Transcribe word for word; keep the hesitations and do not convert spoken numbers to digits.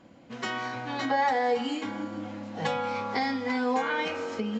by you and the wifey.